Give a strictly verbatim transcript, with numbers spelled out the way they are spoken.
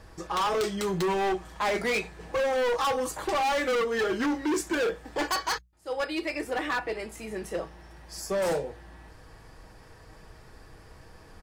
Out of you, bro. I agree. Bro, I was crying earlier. You missed it. So what do you think is going to happen in season two? So,